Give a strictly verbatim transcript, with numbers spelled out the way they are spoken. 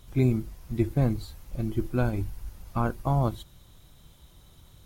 Claim, defense, and reply are asked.